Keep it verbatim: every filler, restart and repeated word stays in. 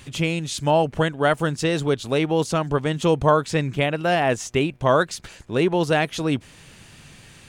change small print references which label some provincial parks in Canada as state parks. Labels actually